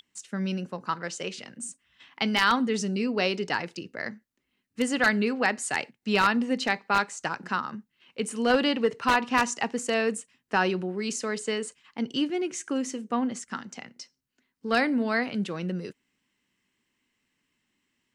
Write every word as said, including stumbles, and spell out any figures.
for meaningful conversations. And now there's a new way to dive deeper. Visit our new website, beyond the checkbox dot com. It's loaded with podcast episodes, valuable resources, and even exclusive bonus content. Learn more and join the movement.